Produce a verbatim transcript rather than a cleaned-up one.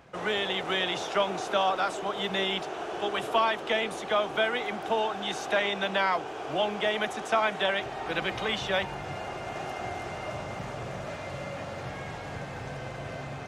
A really, really strong start, that's what you need. But with five games to go, very important you stay in the now. One game at a time, Derek. Bit of a cliche.